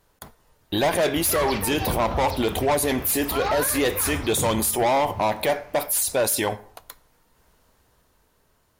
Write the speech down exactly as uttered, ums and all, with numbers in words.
L'Arabie saoudite remporte le troisième titre asiatique de son histoire en quatre participations.